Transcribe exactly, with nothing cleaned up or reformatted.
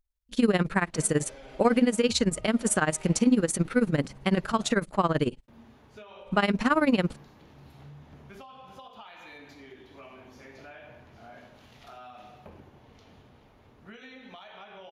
Q M practices, organizations emphasize continuous improvement and a culture of quality. So, by empowering employees, this all, this all ties into to what I'm going to say today. All right. Um, really, my, my goal